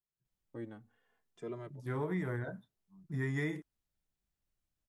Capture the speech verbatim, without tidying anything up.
कोई ना। चलो मैं जो भी हो यार, ये यही